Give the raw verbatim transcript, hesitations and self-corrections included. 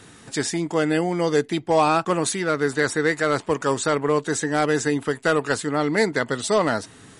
H cinco N uno de tipo A, conocida desde hace décadas por causar brotes en aves e infectar ocasionalmente a personas.